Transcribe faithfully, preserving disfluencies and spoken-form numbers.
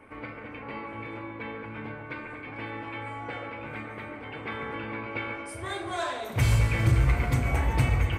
Spring break!